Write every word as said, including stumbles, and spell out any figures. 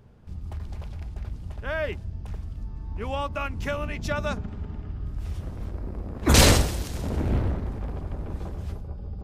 Hey! You all done killing each other?